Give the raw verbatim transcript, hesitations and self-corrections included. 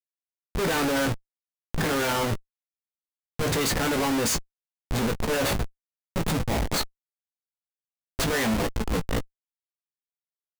Go down there, looking around. Rotate's kind of on this edge of the cliff. Some falls. It's very important.